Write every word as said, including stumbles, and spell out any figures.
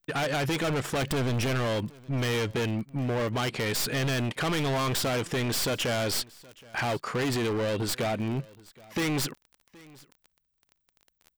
I, I think unreflective in general may have been more of my case. And then coming alongside of things such as how crazy the world has gotten, things